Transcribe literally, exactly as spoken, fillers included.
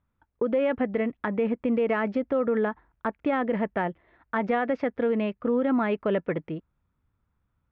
ഉദയഭദ്രൻ അദ്ദേഹത്തിന്റെ രാജ്യത്തോടുള്ള അത്യാഗ്രഹത്താൽ അജാതശത്രുവിനെ ക്രൂരമായി കൊലപ്പെടുത്തി.